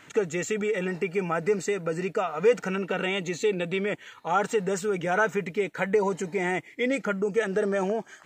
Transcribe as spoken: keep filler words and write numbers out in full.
JCB L and T के माध्यम से बजरी का अवैध खनन कर रहे हैं, जिससे नदी में आठ से दस व ग्यारह फीट के खड्डे हो चुके हैं। इन्हीं खड्डों के अंदर मैं हूँ।